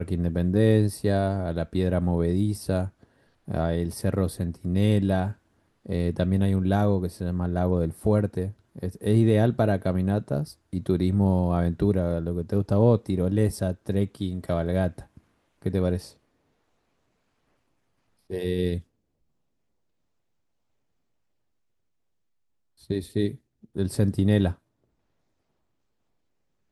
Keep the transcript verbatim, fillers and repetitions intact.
Parque Independencia, a la Piedra Movediza, a el Cerro Centinela. Eh, también hay un lago que se llama Lago del Fuerte. Es, es ideal para caminatas y turismo aventura, lo que te gusta a vos, tirolesa, trekking, cabalgata. ¿Qué te parece? Sí, sí, sí. El Centinela.